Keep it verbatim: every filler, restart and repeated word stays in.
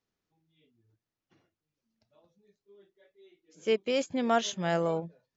все песни маршмеллоу.